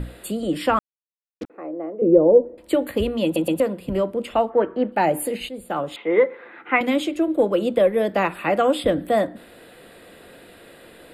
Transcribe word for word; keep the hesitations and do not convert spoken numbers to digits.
及以上海南旅游就可以免签停留不超过一百四十小时。海南是中国唯一的热带海岛省份。